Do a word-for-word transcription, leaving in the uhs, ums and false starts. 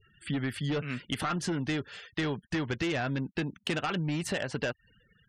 fire v fire mm. i fremtiden. Det er, jo, det, er jo, det er jo, hvad det er, men den generelle meta, altså der